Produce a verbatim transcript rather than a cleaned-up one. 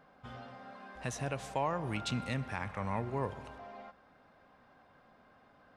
has had a far-reaching impact on our world.